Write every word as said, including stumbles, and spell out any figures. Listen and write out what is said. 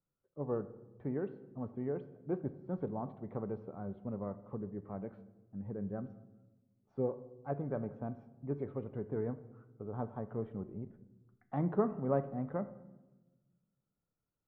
over two years, almost three years. Basically, since it launched, we covered this as one of our code review projects and hidden gems. So I think that makes sense. It gets you exposure to Ethereum because it has high correlation with E T H. Anchor, we like Anchor.